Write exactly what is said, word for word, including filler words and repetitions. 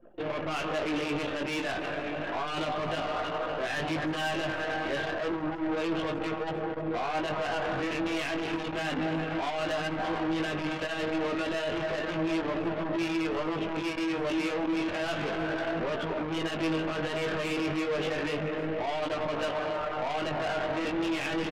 رفعت إليه خليلا. قال صدق. فعجبنا له يسأله ويصدقه. قال فأخبرني عن الإيمان. قال أن تؤمن بالله وملائكته وكتبه ورسله واليوم الآخر وتؤمن بالقدر خيره وشره. قال صدق. قال فأخبرني عن